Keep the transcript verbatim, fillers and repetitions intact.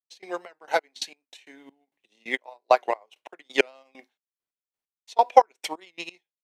seem to remember having seen two, like when I was pretty young. Saw part of three